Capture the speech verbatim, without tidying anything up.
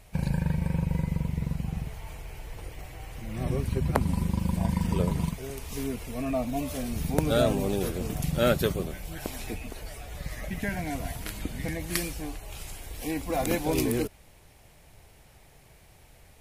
one and half month చెప్పదు ఇచ్చాడు కదా నెగ్లిజెన్స్ ఇప్పుడు అదే బోన్